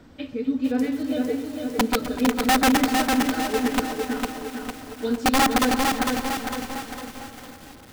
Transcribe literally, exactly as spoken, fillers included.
대도기간을 끝내고 본격적인 방송을 시작합니다. 원칙은